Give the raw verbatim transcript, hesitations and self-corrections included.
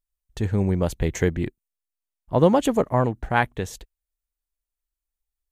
to whom we must pay tribute. Although much of what Arnold practiced